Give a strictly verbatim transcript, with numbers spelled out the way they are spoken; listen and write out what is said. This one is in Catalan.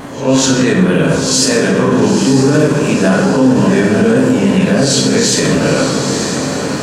Al setembre, cera per l'octubre i tard pel novembre i aniràs per sempre.